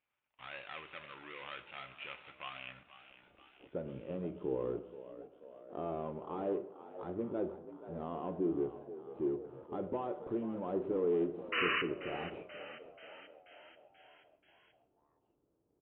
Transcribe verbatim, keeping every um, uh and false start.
I, I was having a real hard time justifying sending any cores. Um, I I think I no, I'll do this too. I bought premium I S O eight just for the cache.